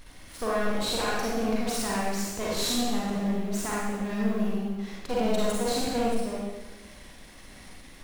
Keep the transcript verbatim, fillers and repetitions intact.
For she ought to think her stars that she had them in herself and her only, to do just as she pleased with.